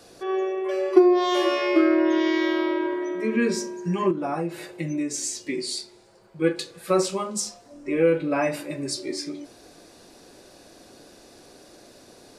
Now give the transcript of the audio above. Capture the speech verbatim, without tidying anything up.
There is no life in this space, but first once there are life in this space.